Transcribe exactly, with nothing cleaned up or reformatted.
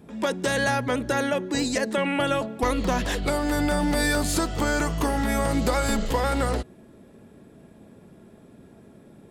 Después de la venta los billetes me los cuenta. La nena medio se pero con mi banda de pana.